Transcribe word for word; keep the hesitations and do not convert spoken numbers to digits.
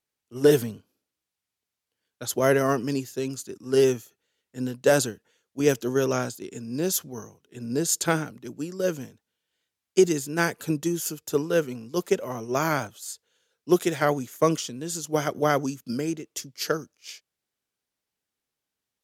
living. That's why there aren't many things that live in the desert. We have to realize that in this world, in this time that we live in, it is not conducive to living. Look at our lives. Look at how we function. This is why, why we've made it to church.